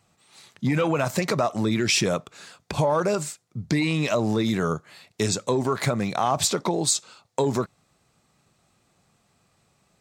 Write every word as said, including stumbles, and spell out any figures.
You know, when I think about leadership, part of being a leader is overcoming obstacles, over